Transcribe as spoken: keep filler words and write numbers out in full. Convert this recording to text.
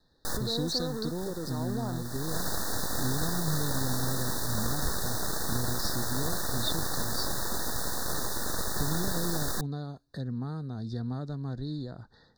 Jesús entró en una aldea y una mujer llamada Marta le recibió en su casa. Tenía ella una hermana llamada María,